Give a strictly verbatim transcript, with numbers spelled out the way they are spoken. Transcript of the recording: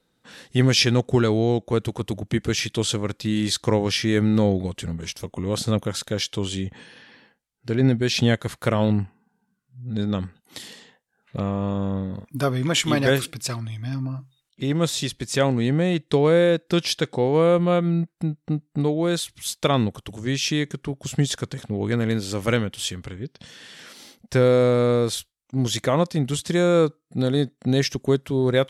Имаше едно колело, което като го пипаш и то се върти и скроваш и е много готино беше това колело. Аз не знам как се каже този... Дали не беше някакъв краун? Не знам. А... Да, бе, имаш май някакво беше... специално име, ама... Има си специално име и то е тъч такова, ама много е странно, като го видиш и е като космическа технология, нали, за времето си им предвид. Та, музикалната индустрия, нали, нещо, което рядко